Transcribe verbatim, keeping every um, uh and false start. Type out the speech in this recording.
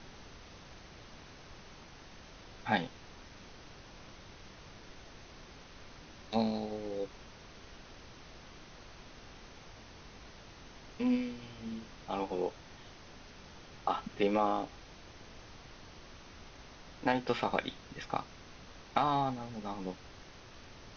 はい。ああ、うーん、なるほど。あ、で、今、ナイトサファリですか？ああー、なるほど、なるほど。